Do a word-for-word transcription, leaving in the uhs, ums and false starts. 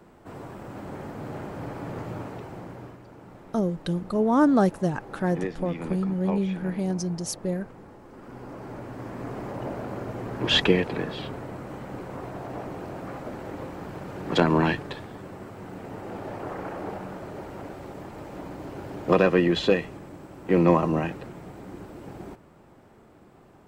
Oh, don't go on like that, cried the poor queen, wringing her hands in despair. I'm scared, Liz. But I'm right. Whatever you say, you know I'm right.